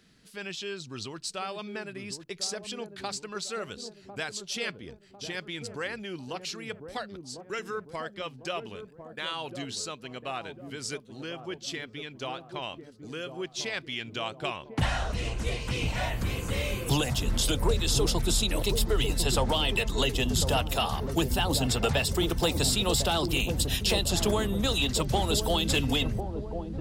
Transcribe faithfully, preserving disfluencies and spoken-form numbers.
Finishes, resort-style amenities, resort exceptional amenities, customer service. Customer That's Champion. That's Champion's brand new luxury apartments, River Park of Dublin. Now do something about it. Visit live with champion dot com. live with champion dot com. Legends, the greatest social casino experience, has arrived at legends dot com. With thousands of the best free-to-play casino-style games, chances to earn millions of bonus coins and win